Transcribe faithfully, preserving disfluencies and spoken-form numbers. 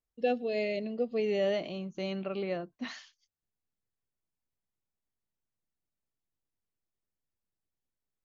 Nunca fue, nunca fue idea de Einstein en realidad.